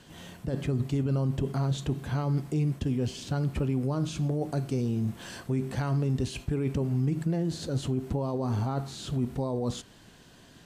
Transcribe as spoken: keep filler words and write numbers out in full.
that you've given unto us to come into your sanctuary once more again. We come in the spirit of meekness as we pour our hearts, we pour our